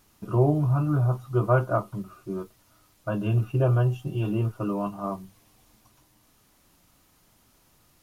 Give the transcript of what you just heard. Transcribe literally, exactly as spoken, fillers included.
Der Drogenhandel hat zu Gewaltakten geführt, bei denen viele Menschen ihr Leben verloren haben.